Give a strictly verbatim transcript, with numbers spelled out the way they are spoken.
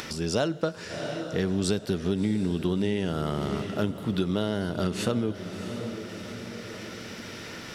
des Alpes et vous êtes venu nous donner un, un coup de main, un fameux